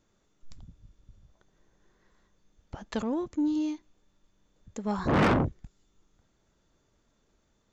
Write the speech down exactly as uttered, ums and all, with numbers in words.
подробнее два